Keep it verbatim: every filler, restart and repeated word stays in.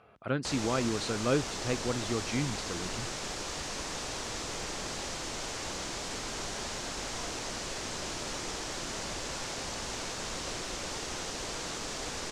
I don't see why you are so loath to take what is your due, Mister Lincoln.